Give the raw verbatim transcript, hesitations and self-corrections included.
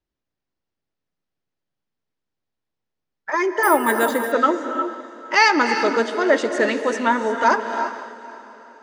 É, então, mas eu achei que você não é, mas foi o que eu te falei, achei que você nem fosse mais voltar.